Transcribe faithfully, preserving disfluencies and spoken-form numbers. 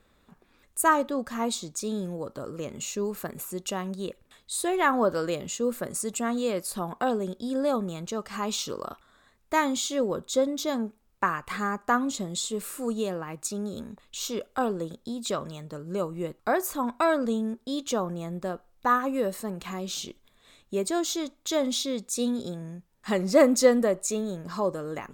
再度开始经营我的脸书粉丝专页。虽然我的脸书粉丝专页从二零一六年就开始了，但是我真正把它当成是副业来经营是二零一九年的六月，而从二零一九年的八月份开始，也就是正式经营很认真的经营后的两